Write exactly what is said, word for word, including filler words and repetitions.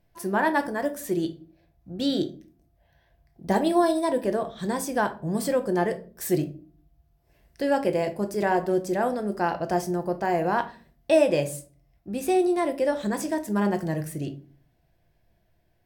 つまらなくなる薬。B、ダミ声になるけど話が面白くなる薬。というわけで、こちらどちらを飲むか、私の答えは A です。美声になるけど話がつまらなくなる薬。